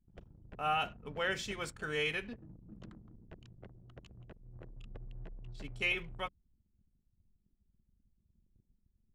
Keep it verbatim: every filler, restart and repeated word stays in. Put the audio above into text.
uh, where she was created. She came from